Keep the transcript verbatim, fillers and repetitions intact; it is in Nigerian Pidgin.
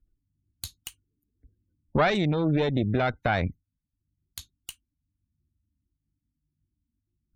Why you no wear the black tie?